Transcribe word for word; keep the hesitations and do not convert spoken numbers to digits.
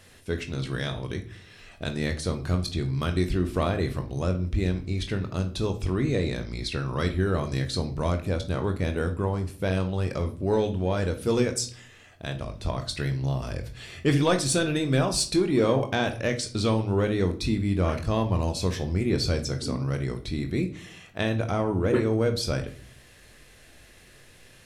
fiction is reality. And the X Zone comes to you Monday through Friday from eleven p.m. Eastern until three a.m. Eastern, right here on the X Zone Broadcast Network and our growing family of worldwide affiliates, and on TalkStream Live. If you'd like to send an email, studio at x zone radio t v dot com, on all social media sites, X Zone Radio T V, and our radio website,